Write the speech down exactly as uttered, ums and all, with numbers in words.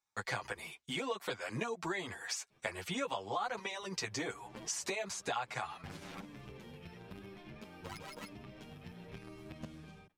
company, you look for the no-brainers. And if you have a lot of mailing to do, Stamps dot com.